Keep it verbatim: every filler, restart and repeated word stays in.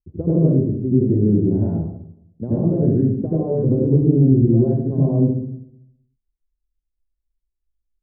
somebody to speak in your behalf. Now, I'm not a Greek scholar, but looking into lexicons,